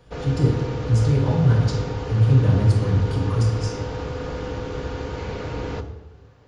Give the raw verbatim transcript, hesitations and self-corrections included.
She did, and stayed all night, and came down next morning to keep Christmas.